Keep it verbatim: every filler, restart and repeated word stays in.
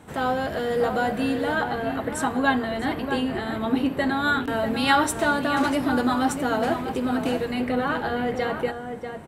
ලබා දීලා අපිට සමුගන්න වෙන. ඉතින් මම හිතනවා මේ අවස්ථාව තමයි මගේ හොඳම අවස්ථාව. ඉතින් මම තීරණය කළා ජාතිය